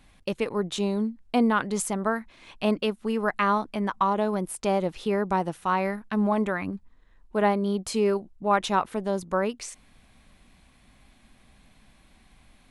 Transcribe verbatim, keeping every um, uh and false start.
if it were June and not December, and if we were out in the auto instead of here by the fire, I'm wondering, would I need to watch out for those brakes?